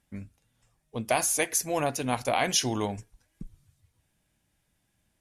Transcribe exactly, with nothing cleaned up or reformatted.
Und das sechs Monate nach der Einschulung!